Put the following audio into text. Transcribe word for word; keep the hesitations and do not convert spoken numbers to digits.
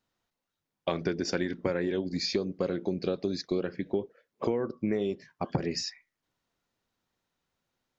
Antes de salir para ir a audición para el contrato discográfico, Courtney aparece.